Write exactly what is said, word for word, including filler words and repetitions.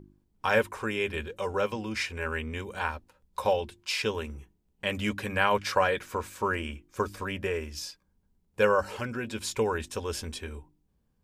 I have created a revolutionary new app called Chilling, and you can now try it for free for three days. There are hundreds of stories to listen to.